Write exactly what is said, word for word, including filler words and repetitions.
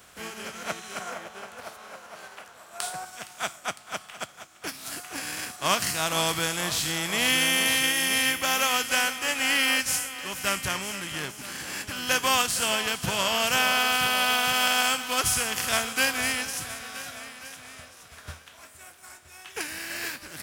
خراب نشینی برازنده نیست. گفتم تموم دیگه. لباسای پارم واسه خنده نیست.